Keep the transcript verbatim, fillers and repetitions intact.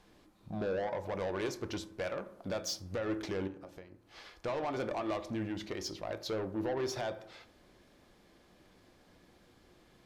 more of what it already is, but just better. And that's very clearly a thing. The other one is that it unlocks new use cases, right? So we've always had